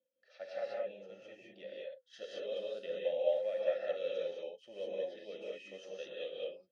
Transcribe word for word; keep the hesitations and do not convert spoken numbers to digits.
卡恰恰农村军据点是俄罗斯联邦外加加勒州苏罗维基地区所的一个